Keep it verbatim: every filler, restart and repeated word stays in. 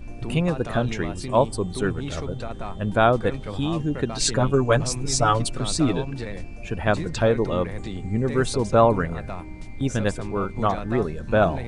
The king of the country was also observant of it, and vowed that he who could discover whence the sounds proceeded should have the title of Universal Bell Ringer, even if it were not really a bell.